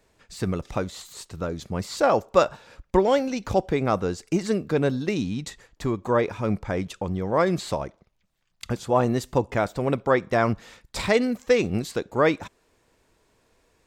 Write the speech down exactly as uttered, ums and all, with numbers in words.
similar posts to those myself, but blindly copying others isn't going to lead to a great homepage on your own site. That's why in this podcast, I want to break down ten things that great